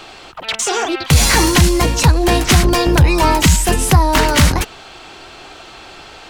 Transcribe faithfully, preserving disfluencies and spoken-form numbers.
한 번 나 정말 정말 몰랐었어.